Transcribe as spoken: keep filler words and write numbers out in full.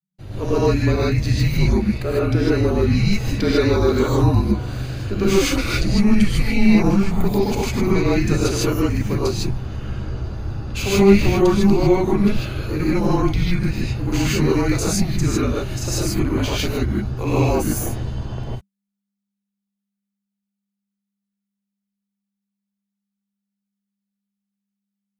আমাদের বাড়িতে যে কি হবে কারণটা যে আমাদের ঈদ এটা যে আমাদের আনন্দ এটা মানুষ কত কষ্ট করে বাড়িতে যাচ্ছে আমরা কি পাচ্ছি সবাই আমার জন্য দোয়া করবেন এরকম আমার টিভি পেতে অবশ্যই আমার কাছে সাবস্ক্রাইব করবেন পাশে থাকবেন আল্লাহ হাফেজ।